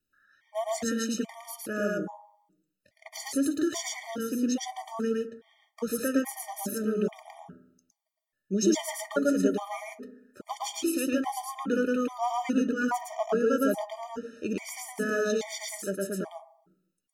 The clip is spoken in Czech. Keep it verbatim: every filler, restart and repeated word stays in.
Jsem si zprávu. Přesto to musím dovolit postavit znovu do. Můžeme si dovolit v světě do toho bojovat, i když záleží za sebe.